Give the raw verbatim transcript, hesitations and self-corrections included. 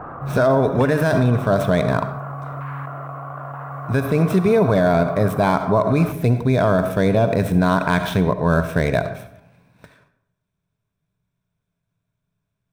So what does that mean for us right now? The thing to be aware of is that what we think we are afraid of is not actually what we're afraid of.